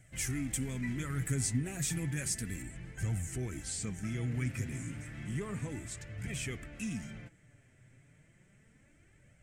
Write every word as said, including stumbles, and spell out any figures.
True to America's national destiny, the voice of the awakening. Your host, Bishop E.